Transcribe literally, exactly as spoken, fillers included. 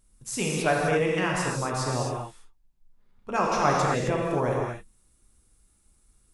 It seems I've made an ass of myself, but I'll try to make up for it.